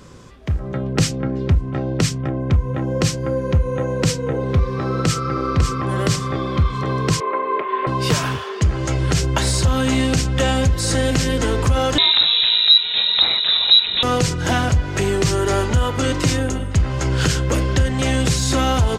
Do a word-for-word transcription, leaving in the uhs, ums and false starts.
Happy when I'm not with you, but then you saw